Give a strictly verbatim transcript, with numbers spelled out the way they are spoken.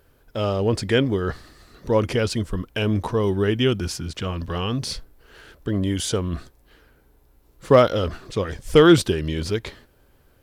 Uh, once again, we're broadcasting from M Crow Radio. This is John Bronze, bringing you some Fri- uh, sorry, Thursday music.